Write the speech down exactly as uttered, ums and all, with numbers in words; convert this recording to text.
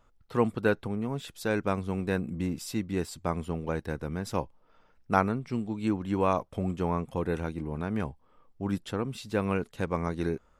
트럼프 대통령은 십사일 방송된 미 씨비에스 방송과의 대담에서 나는 중국이 우리와 공정한 거래를 하길 원하며 우리처럼 시장을 개방하길